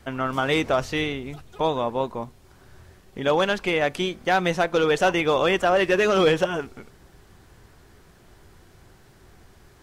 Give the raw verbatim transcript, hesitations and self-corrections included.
normalito, así, poco a poco. Y lo bueno es que aquí ya me saco el V SAT y digo, oye chavales, ya tengo el V SAT.